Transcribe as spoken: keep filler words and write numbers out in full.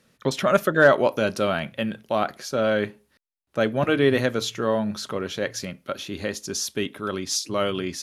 I was trying to figure out what they're doing, and like so, they wanted her to have a strong Scottish accent, but she has to speak really slowly so